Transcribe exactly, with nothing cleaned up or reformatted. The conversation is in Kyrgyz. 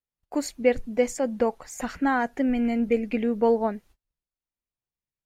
Кусберт де Соддок сахна аты менен белгилүү болгон.